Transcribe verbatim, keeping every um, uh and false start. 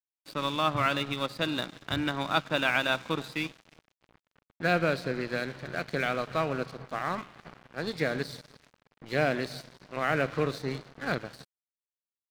صلى الله عليه وسلم أنه أكل على كرسي؟ لا بأس بذلك، الأكل على طاولة الطعام هذا جالس جالس وعلى كرسي لا بأس.